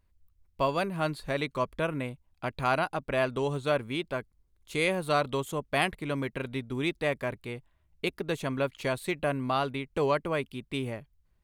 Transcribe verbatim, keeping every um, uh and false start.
ਪਵਨ ਹੰਸ helicopter ਨੇ ਅਠਾਰਾਂ ਅਪ੍ਰੈਲ ਦੋ ਹਜ਼ਾਰ ਵੀਹ ਤੱਕ ਛੇ ਹਜ਼ਾਰ ਦੋ ਸੌ ਪੈਂਹਠ ਕਿਲੋਮੀਟਰ ਦੀ ਦੂਰੀ ਤੈਅ ਕਰਕੇ ਇੱਕ ਦਸ਼ਮਲਵ ਛਿਆਸੀ ਟਨ ਮਾਲ ਦੀ ਢੋਆ ਢੁਆਈ ਕੀਤੀ ਹੈ।